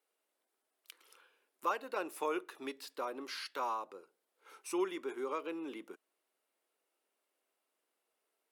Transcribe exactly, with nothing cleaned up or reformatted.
Weide dein Volk mit deinem Stabe. So, liebe Hörerinnen, liebe